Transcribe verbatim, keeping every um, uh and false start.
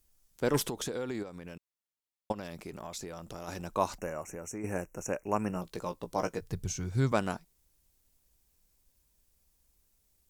Perustuuko se öljyäminen moneenkin asiaan tai lähinnä kahteen asiaan? Siihen, että se laminaatti kautta parketti pysyy hyvänä